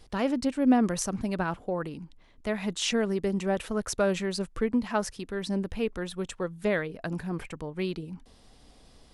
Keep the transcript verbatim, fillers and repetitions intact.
David did remember something about hoarding. There had surely been dreadful exposures of prudent housekeepers in the papers which were very uncomfortable reading.